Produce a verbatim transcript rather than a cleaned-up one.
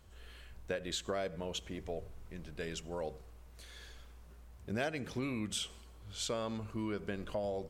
that describe most people in today's world. And that includes some who have been called